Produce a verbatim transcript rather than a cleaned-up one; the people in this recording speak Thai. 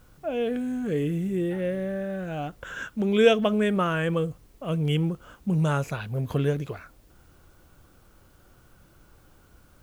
เอ้ยมึงเลือกบ้างได้ไหมมึงเอางี้มึงมาสายมึงคนเลือกดีกว่า